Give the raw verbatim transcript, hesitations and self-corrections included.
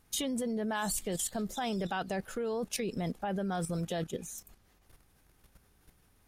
Christians in Damascus complained about their cruel treatment by the Muslim judges.